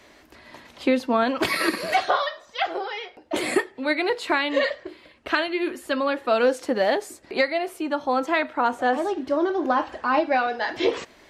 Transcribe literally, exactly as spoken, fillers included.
Here's one. Don't show it. We're gonna try and kind of do similar photos to this. You're gonna see the whole entire process. I like don't have a left eyebrow in that picture.